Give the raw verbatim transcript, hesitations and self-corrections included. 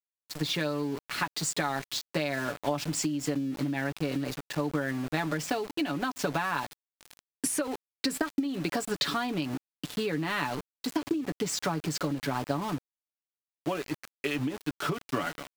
the show had to start their autumn season in America in late October and November. So, you know, not so bad. So does that mean, because of the timing here now, does that mean that this strike is going to drag on? Well, it, it means it could drag on.